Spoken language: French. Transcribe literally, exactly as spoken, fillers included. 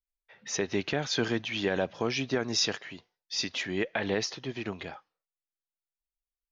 Cet écart se réduit à l'approche du dernier circuit, situé à l'est de Willunga.